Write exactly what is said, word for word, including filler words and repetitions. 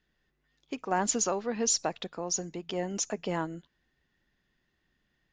He glances over his spectacles and begins again.